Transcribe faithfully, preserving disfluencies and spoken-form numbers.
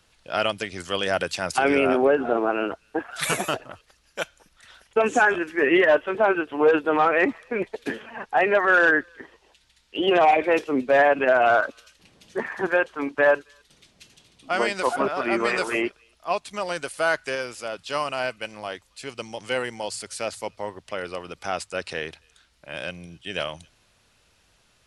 I don't think he's really had a chance to I do mean, that. wisdom, I don't know. Sometimes it's, yeah, sometimes it's wisdom. I mean, I never, you know, I've had some bad, uh, I've had some bad I like, mean, the, publicity I mean, lately. The, ultimately, the fact is that Joe and I have been, like, two of the mo very most successful poker players over the past decade. And, you know,